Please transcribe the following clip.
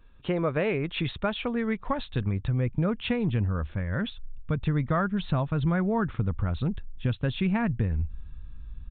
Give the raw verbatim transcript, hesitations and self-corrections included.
came of age, she specially requested me to make no change in her affairs, but to regard herself as my ward for the present, just as she had been.